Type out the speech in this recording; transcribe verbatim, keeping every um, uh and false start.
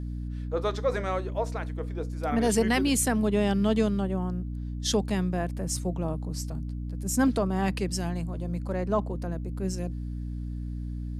Tehát csak azért, mert hogy azt látjuk a Fidesz tizenhárom... Mert ezért nem hiszem, hogy olyan nagyon-nagyon sok embert ez foglalkoztat. Tehát ezt nem tudom elképzelni, hogy amikor egy lakótelepi közért